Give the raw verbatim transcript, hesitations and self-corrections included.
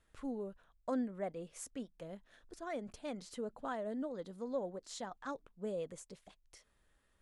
poor, unready speaker, but I intend to acquire a knowledge of the law which shall outweigh this defect.